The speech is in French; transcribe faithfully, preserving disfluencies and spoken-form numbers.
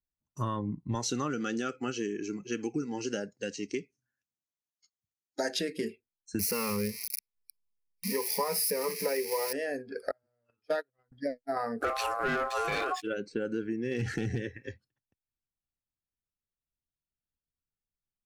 En mentionnant le manioc, moi, j'ai, j'ai beaucoup mangé d'attiqué. L'attiqué. C'est ça, oui. Je crois que c'est un plat ivoirien. Tu as grandi en... Tu l'as, tu l'as deviné.